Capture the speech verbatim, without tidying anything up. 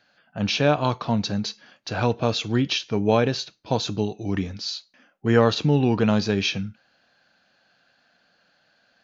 and share our content to help us reach the widest possible audience. We are a small organization.